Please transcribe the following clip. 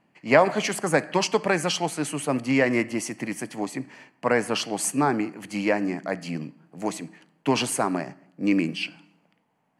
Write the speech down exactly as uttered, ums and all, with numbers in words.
Я вам хочу сказать, то, что произошло с Иисусом в Деянии десять тридцать восемь, произошло с нами в Деянии один восемь. То же самое, не меньше.